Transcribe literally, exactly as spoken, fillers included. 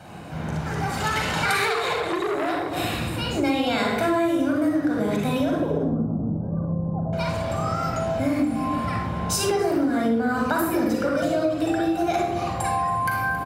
なんや可愛い女の子がいたよ。うん、シグナムは今バスの時刻表を見てくれてる。